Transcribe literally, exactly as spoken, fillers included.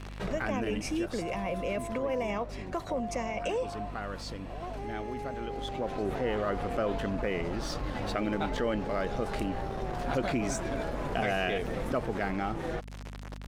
เพื่อการเลี้ยงชีพหรือ อาร์ เอ็ม เอฟ ด้วยแล้วก็คงจะเอ๊ะ Now we've had a little squabble here over Belgian beers, so I'm going to be joined by Hookie, Hookie's uh, doppelganger.